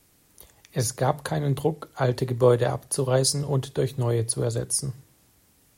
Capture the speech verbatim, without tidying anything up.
Es gab keinen Druck, alte Gebäude abzureißen und durch neue zu ersetzen.